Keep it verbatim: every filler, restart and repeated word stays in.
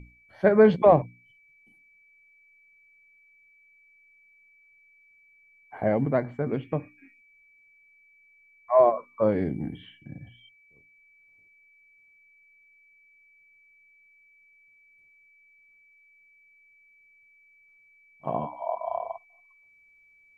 Eh ben, je sais حيوان بتاع كسر قشطة. اه طيب مش مش اه